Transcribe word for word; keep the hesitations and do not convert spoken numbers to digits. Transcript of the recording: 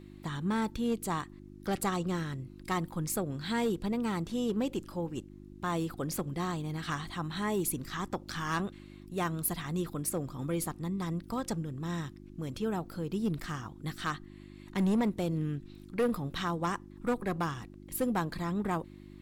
สามารถที่จะกระจายงานการขนส่งให้พนักงานที่ไม่ติดโควิดไปขนส่งได้นะคะทำให้สินค้าตกค้างยังสถานีขนส่งของบริษัทนั้นๆก็จำนวนมากเหมือนที่เราเคยได้ยินข่าวนะคะอันนี้มันเป็นเรื่องของภาวะโรคระบาดซึ่งบางครั้งเรา